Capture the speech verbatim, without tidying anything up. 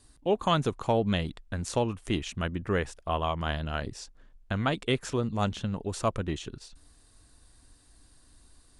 All kinds of cold meat and solid fish may be dressed a la mayonnaise, and make excellent luncheon or supper dishes.